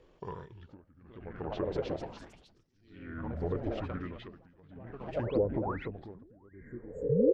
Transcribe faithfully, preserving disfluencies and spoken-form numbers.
eh, la sera stessa e non è possibile lasciare qui in quanto noi siamo ancora